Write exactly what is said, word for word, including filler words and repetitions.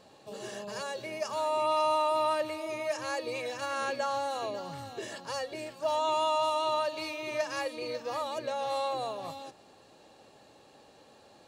علی عالی علی اعلی علی والی علی والا